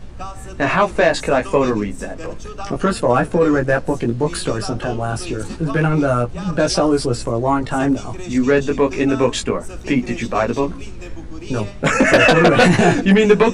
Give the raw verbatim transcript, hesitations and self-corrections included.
Now, how fast could I photo read that book? Well, first of all, I photo read that book in a bookstore sometime last year. It's been on the bestsellers list for a long time now. You read the book in the bookstore. Pete, did you buy the book? No. You mean the book